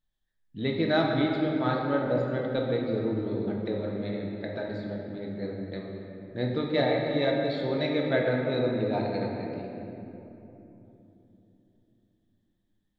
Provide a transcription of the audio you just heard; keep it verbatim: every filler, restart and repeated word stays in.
लेकिन आप बीच में पाँच मिनट दस मिनट का ब्रेक जरूर लो, घंटे भर में, पैंतालीस मिनट में, एक डेढ़ घंटे में। नहीं तो क्या है कि ये आपके सोने के पैटर्न को एकदम बिगाड़ के रख देती है।